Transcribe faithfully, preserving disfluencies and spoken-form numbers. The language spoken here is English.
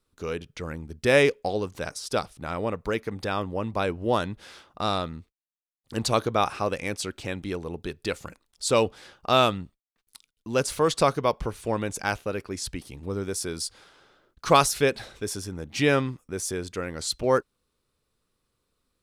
good during the day, all of that stuff. Now, I want to break them down one by one um, and talk about how the answer can be a little bit different. So um, let's first talk about performance, athletically speaking, whether this is CrossFit, this is in the gym, this is during a sport.